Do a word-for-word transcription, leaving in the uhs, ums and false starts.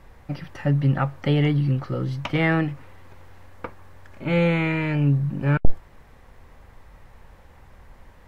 Minecraft has been updated. You can close it down. And uh,